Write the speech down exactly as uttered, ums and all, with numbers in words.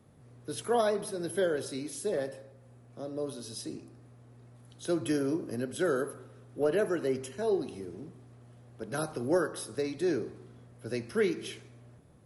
The scribes and the Pharisees sit on Moses' seat. So do and observe whatever they tell you, but not the works they do. For they preach,